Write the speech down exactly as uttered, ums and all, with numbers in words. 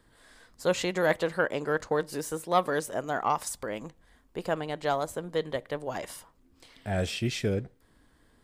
So she directed her anger towards Zeus's lovers and their offspring, becoming a jealous and vindictive wife. As she should.